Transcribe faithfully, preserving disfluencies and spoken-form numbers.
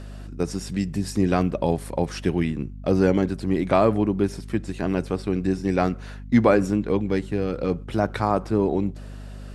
das ist wie Disneyland auf, auf Steroiden. Also er meinte zu mir, egal wo du bist, es fühlt sich an, als was du in Disneyland. Überall sind irgendwelche äh, Plakate und